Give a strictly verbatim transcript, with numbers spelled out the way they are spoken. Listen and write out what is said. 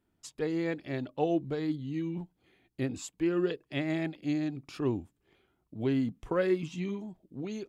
stand and obey you in spirit and in truth. We praise you. We